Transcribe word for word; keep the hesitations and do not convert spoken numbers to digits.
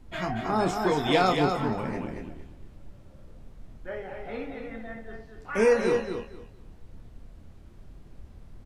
Jamás fue odiado como él. Ellos